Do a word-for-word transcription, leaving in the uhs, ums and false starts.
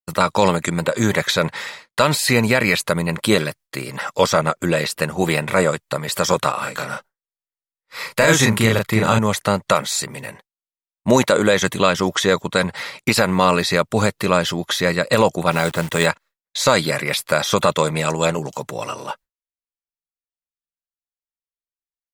tuhatyhdeksänsataakolmekymmentäyhdeksän tanssien järjestäminen kiellettiin osana yleisten huvien rajoittamista sota-aikana. Täysin kiellettiin ainoastaan tanssiminen. Muita yleisötilaisuuksia, kuten isänmaallisia puhetilaisuuksia ja elokuvanäytäntöjä, sai järjestää sotatoimialueen ulkopuolella.